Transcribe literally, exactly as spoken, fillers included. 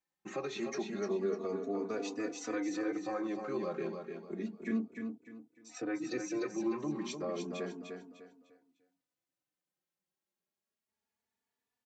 Urfa'da şey çok güzel oluyor kanka. Orada işte sıra geceleri falan yapıyorlar ya. Böyle ilk gün gün gün sıra gecesinde bulundun mu hiç daha önce?